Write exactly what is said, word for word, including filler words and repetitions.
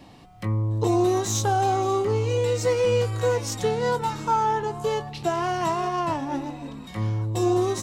Oh, so easy, could steal my heart if you tried.